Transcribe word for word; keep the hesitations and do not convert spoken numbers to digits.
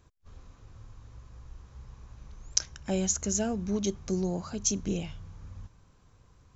а я сказал будет плохо тебе